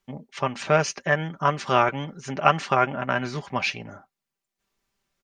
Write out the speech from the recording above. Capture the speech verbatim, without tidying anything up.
Von First-N-Anfragen sind Anfragen an eine Suchmaschine.